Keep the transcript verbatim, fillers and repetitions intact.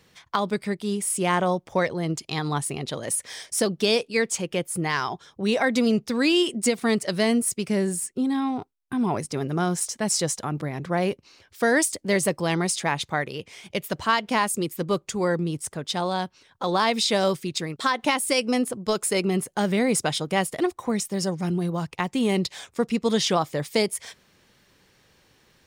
Albuquerque, Seattle, Portland, and Los Angeles. So get your tickets now. We are doing three different events because, you know, I'm always doing the most. That's just on brand, right? First, there's a glamorous trash party. It's the podcast meets the book tour meets Coachella, a live show featuring podcast segments, book segments, a very special guest, and of course, there's a runway walk at the end for people to show off their fits.